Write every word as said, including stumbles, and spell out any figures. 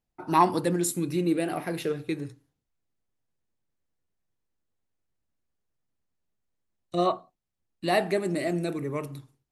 معاهم قدام اللي اسمه ديني باين او حاجه شبه كده. اه، لاعب جامد من ايام نابولي برضه.